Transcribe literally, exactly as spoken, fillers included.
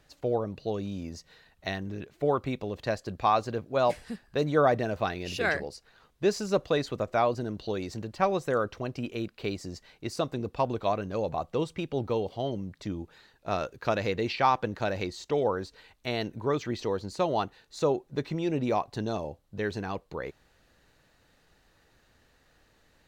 four employees and four people have tested positive, well, then you're identifying individuals. Sure. This is a place with one thousand employees, and to tell us there are twenty-eight cases is something the public ought to know about. Those people go home to uh, Cudahy. They shop in Cudahy stores and grocery stores and so on. So the community ought to know there's an outbreak.